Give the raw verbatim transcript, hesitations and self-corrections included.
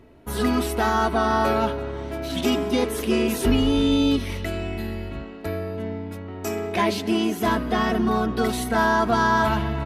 Zůstává vždyť dětský smích, každý zadarmo dostává.